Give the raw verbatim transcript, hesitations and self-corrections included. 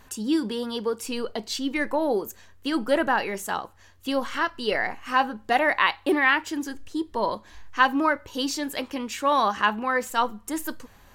to you being able to achieve your goals, feel good about yourself, feel happier, have better interactions with people, have more patience and control, have more self-discipline.